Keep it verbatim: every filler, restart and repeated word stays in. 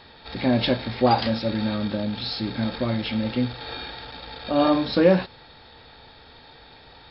to kind of check for flatness every now and then, just see what kind of progress you're making. Um, so yeah.